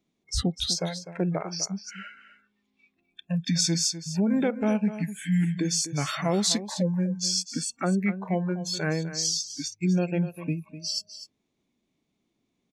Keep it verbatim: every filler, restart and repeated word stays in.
sozusagen verlassen. Und dieses wunderbare Gefühl des Nachhausekommens, des Angekommenseins, des inneren Friedens,